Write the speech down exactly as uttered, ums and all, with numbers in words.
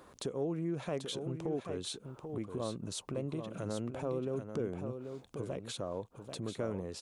To all you hags and paupers, we grant the splendid and unparalleled boon of exile to Magones.